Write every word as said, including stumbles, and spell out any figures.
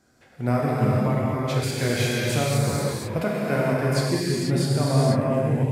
v Národním parku České Švýcarsko. A tak tematicky dneska máme